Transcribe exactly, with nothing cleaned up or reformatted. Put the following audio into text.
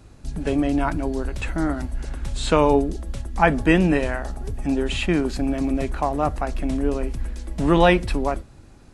They may not know where to turn. So I've been there in their shoes, and then when they call up, I can really relate to what